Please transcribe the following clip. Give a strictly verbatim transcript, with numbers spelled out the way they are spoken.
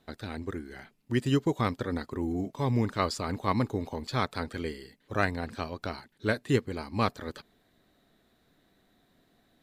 ทหารเรือวิทยุเพื่อความตระหนักรู้ข้อมูลข่าวสารความมั่นคงของชาติทางทะเลรายงานข่าวอากาศและเทียบเวลามาตรฐาน